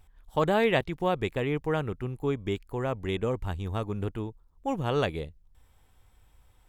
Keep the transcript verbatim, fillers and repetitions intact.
সদায় ৰাতিপুৱা বেকাৰীৰ পৰা নতুনকৈ বে'ক কৰা ব্ৰেডৰ ভাহি অহা গোন্ধটো মোৰ ভাল লাগে।